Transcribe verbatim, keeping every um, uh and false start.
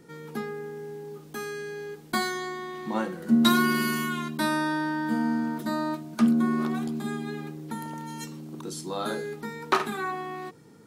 minor, with the slide.